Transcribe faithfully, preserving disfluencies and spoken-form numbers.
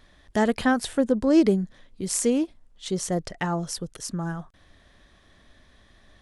"That accounts for the bleeding, you see," she said to Alice with a smile.